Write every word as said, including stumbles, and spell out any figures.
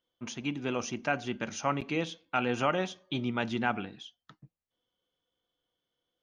aconseguit velocitats hipersòniques aleshores inimaginables.